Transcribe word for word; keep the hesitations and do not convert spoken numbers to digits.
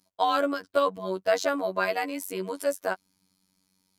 Arm तो भोंवताश्या मोबायलांनी सेमूच आसता.